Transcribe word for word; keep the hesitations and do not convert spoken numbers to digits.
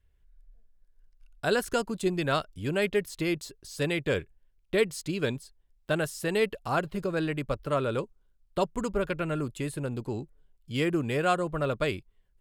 అలాస్కాకు చెందిన United states senator Ted Stevens తన senate ఆర్థిక వెల్లడి పత్రాలలో తప్పుడు ప్రకటనలు చేసినందుకు ఏడు నేరారోపణలపై